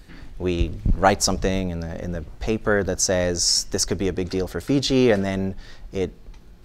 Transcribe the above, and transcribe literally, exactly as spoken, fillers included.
We write something in the in the paper that says this could be a big deal for Fiji, and then it